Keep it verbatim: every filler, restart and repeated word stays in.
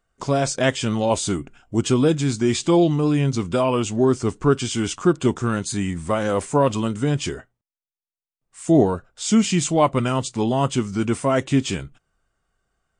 class action lawsuit, which alleges they stole millions of dollars worth of purchasers' cryptocurrency via a fraudulent venture. four. SushiSwap announced the launch of the DeFi Kitchen,